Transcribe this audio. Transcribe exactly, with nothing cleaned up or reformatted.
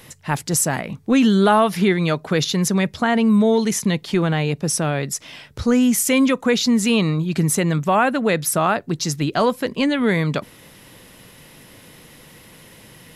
have to say. We love hearing your questions and we're planning more listener Q and A episodes. Please send your questions in. You can send them via the website, which is the elephant in the room dot com.